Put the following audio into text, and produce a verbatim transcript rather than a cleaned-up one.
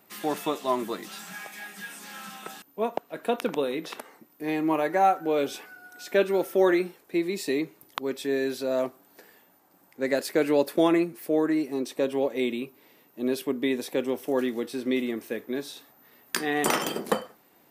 four foot long blades. Well, I cut the blades, and what I got was Schedule forty P V C, which is, uh, they got Schedule twenty, forty, and Schedule eighty, and this would be the Schedule forty, which is medium thickness. And